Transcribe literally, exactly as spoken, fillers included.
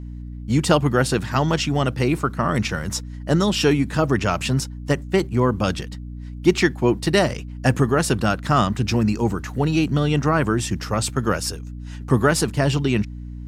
You tell Progressive how much you want to pay for car insurance, and they'll show you coverage options that fit your budget. Get your quote today at Progressive dot com to join the over twenty-eight million drivers who trust Progressive. Progressive Casualty Insurance